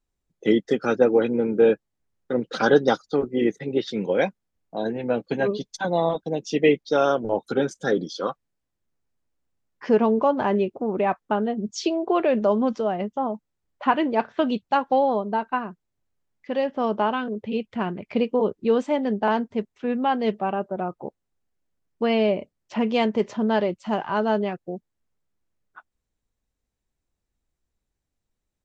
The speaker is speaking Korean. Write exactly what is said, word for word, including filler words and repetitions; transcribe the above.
데이트 가자고 했는데 그럼 다른 약속이 생기신 거야? 아니면 그냥 음, 귀찮아, 그냥 집에 있자, 뭐 그런 스타일이셔? 그런 건 아니고 우리 아빠는 친구를 너무 좋아해서 다른 약속 있다고 나가. 그래서 나랑 데이트 안 해. 그리고 요새는 나한테 불만을 말하더라고. 왜 자기한테 전화를 잘 안 하냐고.